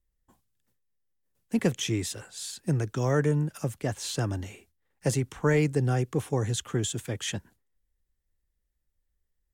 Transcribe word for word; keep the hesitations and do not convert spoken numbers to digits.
Think of Jesus in the Garden of Gethsemane as he prayed the night before his crucifixion.